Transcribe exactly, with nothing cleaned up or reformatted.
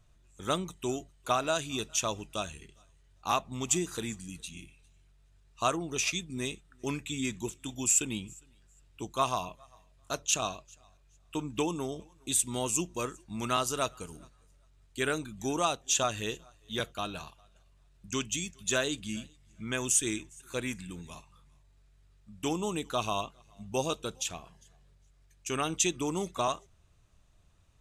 रंग तो काला ही अच्छा होता है, आप मुझे खरीद लीजिए। हारून रशीद ने उनकी ये गुफ्तगू सुनी तो कहा, अच्छा तुम दोनों इस मौजू पर मुनाजरा करो कि रंग गोरा अच्छा है या काला। जो जीत जाएगी मैं उसे खरीद लूंगा। दोनों ने कहा, बहुत अच्छा। चुनांचे दोनों का